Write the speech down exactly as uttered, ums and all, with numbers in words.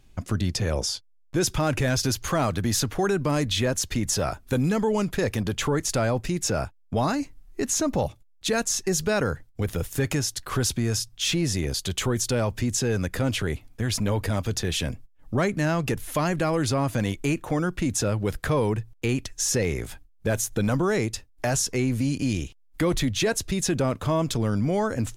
for details. This podcast is proud to be supported by Jets Pizza, the number one pick in Detroit-style pizza. Why? It's simple. Jets is better. With the thickest, crispiest, cheesiest Detroit-style pizza in the country, there's no competition. Right now, get five dollars off any eight-corner pizza with code eight save. That's the number eight, S A V E. Go to jets pizza dot com to learn more and